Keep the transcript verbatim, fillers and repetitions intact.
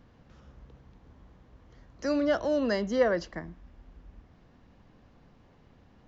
ты у меня умная девочка